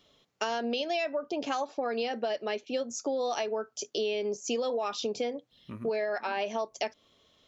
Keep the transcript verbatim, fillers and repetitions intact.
Uh, mainly I've worked in California, but my field school, I worked in Selah, Washington, mm-hmm. where I helped ex-